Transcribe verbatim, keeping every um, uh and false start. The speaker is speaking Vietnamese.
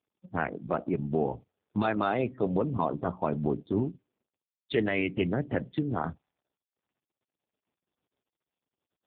hại và yểm bùa, mãi mãi không muốn họ ra khỏi bùa chú. Chuyện này thì nói thật chứ hả?